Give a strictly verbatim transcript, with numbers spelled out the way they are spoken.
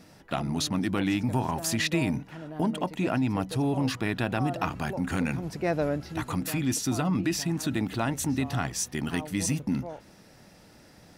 Dann muss man überlegen, worauf sie stehen und ob die Animatoren später damit arbeiten können. Da kommt vieles zusammen, bis hin zu den kleinsten Details, den Requisiten.